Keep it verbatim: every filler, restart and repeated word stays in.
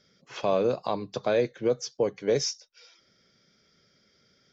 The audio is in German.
Fall am Dreieck Würzburg-West